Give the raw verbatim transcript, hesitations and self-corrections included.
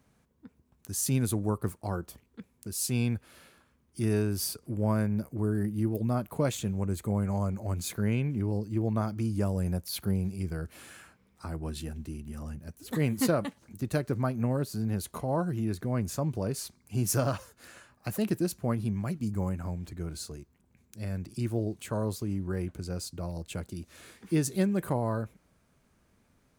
The scene is a work of art. The scene is one where you will not question what is going on on screen. You will you will not be yelling at the screen either. I was indeed yelling at the screen. So Detective Mike Norris is in his car. He is going someplace. He's, uh, I think at this point, he might be going home to go to sleep. And evil Charles Lee Ray possessed doll Chucky is in the car.